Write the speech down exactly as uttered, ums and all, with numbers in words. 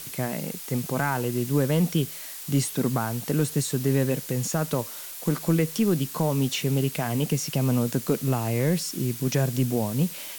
temporale dei due eventi disturbante. Lo stesso deve aver pensato quel collettivo di comici americani che si chiamano The Good Liars, i bugiardi buoni,